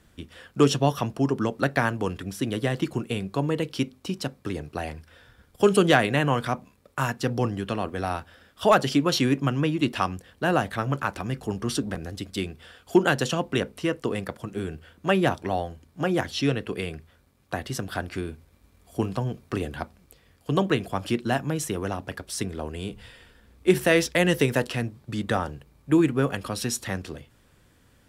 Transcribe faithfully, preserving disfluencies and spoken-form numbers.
โดยเฉพาะคำพูดลบๆและการบ่นถึงสิ่งแย่ๆที่คุณเองก็ไม่ได้คิดที่จะเปลี่ยนแปลงคนส่วนใหญ่แน่นอนครับอาจจะบ่นอยู่ตลอดเวลาเขาอาจจะคิดว่าชีวิตมันไม่ยุติธรรมและหลายครั้งมันอาจทำให้คุณรู้สึกแบบนั้นจริงๆคุณอาจจะชอบเปรียบเทียบตัวเองกับคนอื่นไม่อยากลองไม่อยากเชื่อในตัวเองแต่ที่สำคัญคือคุณต้องเปลี่ยนครับคุณต้องเปลี่ยนความคิดและไม่เสียเวลาไปกับสิ่งเหล่านี้ If there is anything that can be done do it well and consistently